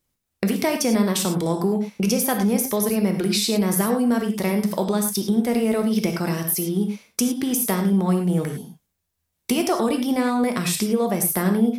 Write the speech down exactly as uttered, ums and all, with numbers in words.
Vitajte na našom blogu, kde sa dnes pozrieme bližšie na zaujímavý trend v oblasti interiérových dekorácií, T P stany Môj milý. Tieto originálne a štýlové stany